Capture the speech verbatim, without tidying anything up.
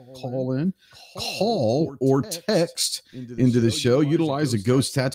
call in, call or text into the show. Utilize the Ghost Tactical